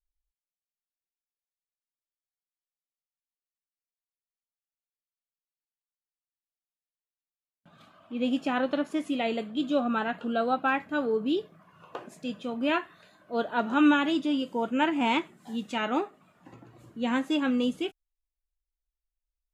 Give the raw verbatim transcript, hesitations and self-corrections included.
ये देखिए चारों तरफ से सिलाई लग गई, जो हमारा खुला हुआ पार्ट था वो भी स्टिच हो गया। और अब हमारी जो ये कॉर्नर है ये चारों, यहाँ से हमने इसे